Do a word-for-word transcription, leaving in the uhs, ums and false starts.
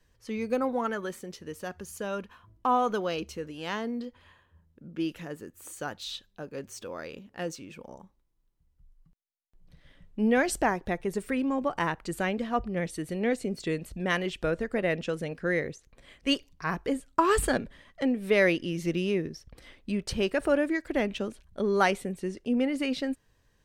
So you're going to want to listen to this episode all the way to the end because it's such a good story, as usual. Nurse Backpack is a free mobile app designed to help nurses and nursing students manage both their credentials and careers. The app is awesome and very easy to use. You take a photo of your credentials, licenses, immunizations,